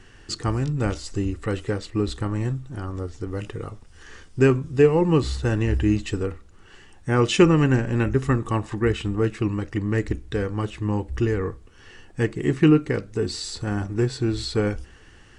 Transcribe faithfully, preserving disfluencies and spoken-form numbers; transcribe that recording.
It's coming. That's the fresh gas flows coming in, and that's the vented out. They're they're almost uh, near to each other. And I'll show them in a in a different configuration, which will make make it uh, much more clearer. Okay, if you look at this, uh, this is uh,